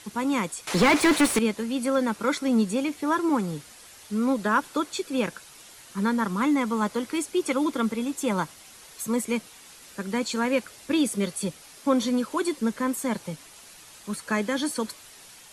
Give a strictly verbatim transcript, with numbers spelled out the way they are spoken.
понять. Я тетю Свету видела на прошлой неделе в филармонии. Ну да, в тот четверг. Она нормальная была, только из Питера утром прилетела. В смысле, когда человек при смерти, он же не ходит на концерты. Пускай даже собственно.